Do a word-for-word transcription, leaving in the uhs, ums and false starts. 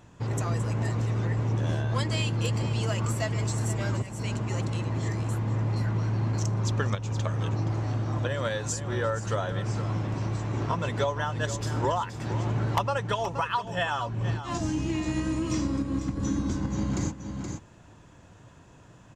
It's always like that in Denver. Yeah. One day it could be like seven inches of snow, the next day it could be like eighty degrees. It's pretty much retarded. But anyways, we are driving. I'm gonna go around this truck. I'm gonna go around him.